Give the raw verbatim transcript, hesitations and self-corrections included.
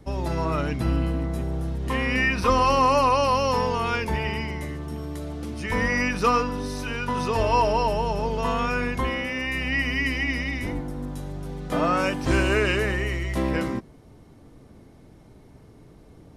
All I need is all I need. Jesus is all I need. I take him.